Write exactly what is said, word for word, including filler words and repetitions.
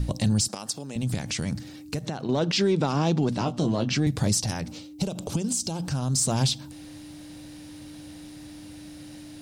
and responsible manufacturing. Get that luxury vibe without the luxury price tag. Hit up quince.com slash